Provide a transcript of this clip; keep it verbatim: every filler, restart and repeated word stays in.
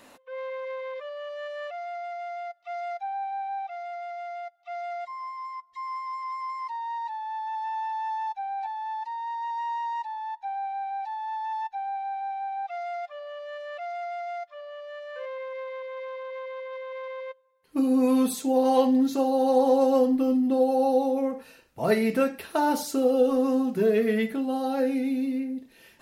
Who swans on the Nore, by the castle they glide,